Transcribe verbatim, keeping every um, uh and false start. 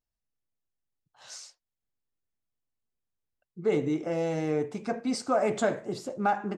Vedi, eh, ti capisco, eh, cioè, eh, se- ma